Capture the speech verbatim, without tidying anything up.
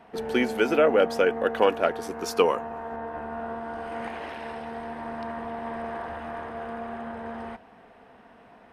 Please visit our website or contact us at the store.